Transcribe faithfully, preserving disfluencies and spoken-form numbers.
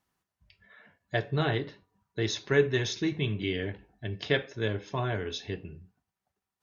At night, they spread their sleeping gear and kept their fires hidden.